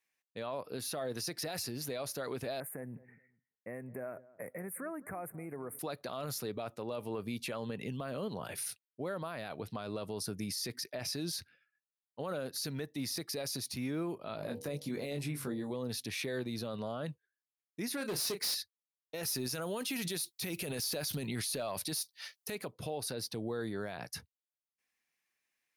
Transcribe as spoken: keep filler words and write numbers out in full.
They all, sorry, the six S's, they all start with S, and and uh, and it's really caused me to reflect honestly about the level of each element in my own life. Where am I at with my levels of these six S's? I want to submit these six S's to you, uh, and thank you, Angie, for your willingness to share these online. These are the six S's, and I want you to just take an assessment yourself. Just take a pulse as to where you're at.